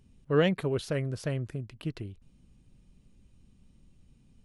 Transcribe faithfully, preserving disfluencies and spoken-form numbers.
Warenka was saying the same thing to Kitty.